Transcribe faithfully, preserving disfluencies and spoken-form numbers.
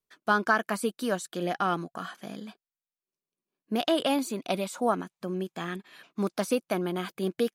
vaan karkasi kioskille aamukahveelle. Me ei ensin edes huomattu mitään, mutta sitten me nähtiin